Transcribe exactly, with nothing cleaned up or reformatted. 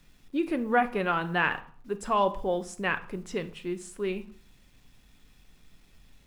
You can reckon on that, the tall pole snapped contemptuously.